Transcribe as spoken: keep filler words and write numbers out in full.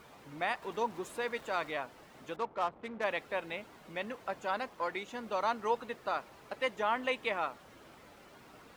ਮੈਂ ਉਦੋਂ ਗੁੱਸੇ ਵਿੱਚ ਆ ਗਿਆ ਜਦੋਂ ਕਾਸਟਿੰਗ ਡਾਇਰੈਕਟਰ ਨੇ ਮੈਨੂੰ ਅਚਾਨਕ ਆਡੀਸ਼ਨ ਦੌਰਾਨ ਰੋਕ ਦਿੱਤਾ ਅਤੇ ਜਾਣ ਲਈ ਕਿਹਾ।